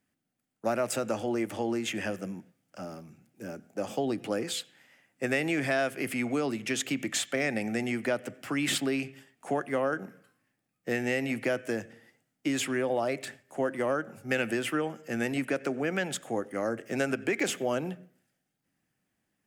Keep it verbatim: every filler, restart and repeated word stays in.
Right outside the Holy of Holies, you have the, um, uh, the holy place. And then you have, if you will, you just keep expanding. Then you've got the priestly courtyard. And then you've got the Israelite courtyard, men of Israel. And then you've got the women's courtyard. And then the biggest one